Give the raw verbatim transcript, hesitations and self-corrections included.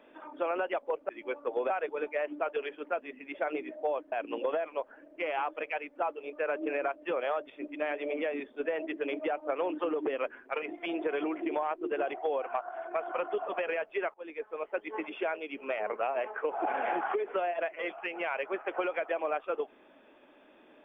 sono andati a portare di questo governo quello che è stato il risultato di sedici anni di sport, un governo che ha precarizzato un'intera generazione. Oggi centinaia di migliaia di studenti sono in piazza non solo per respingere l'ultimo atto della riforma, ma soprattutto per reagire a quelli che sono stati sedici anni di merda, ecco. Questo è il segnale, questo è quello che abbiamo lasciato